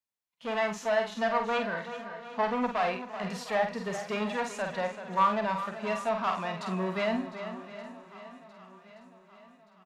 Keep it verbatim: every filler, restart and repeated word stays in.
Canine Sledge never wavered, holding the bite, and distracted this dangerous subject long enough for P S O Hauptmann to move in,